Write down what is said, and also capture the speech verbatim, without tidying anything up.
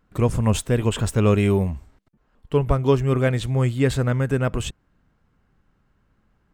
Μικρόφωνο Στέργος Καστελορίου. Τον Παγκόσμιο Οργανισμό Υγείας αναμένεται να προσεγγίσει